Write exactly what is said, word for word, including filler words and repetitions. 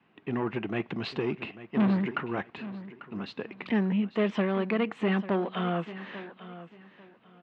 in order to make the mistake, in order to correct the mistake. And he, there's a really good example of